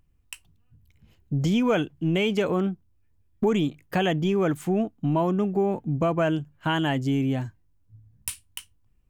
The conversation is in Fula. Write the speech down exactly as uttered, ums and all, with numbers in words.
Diwal Niger on ɓuri kala diwal fuu mawnugo babal haa Najeriya.